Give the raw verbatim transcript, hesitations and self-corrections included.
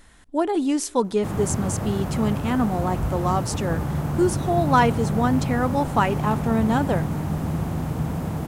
What a useful gift this must be to an animal like the lobster, whose whole life is one terrible fight after another.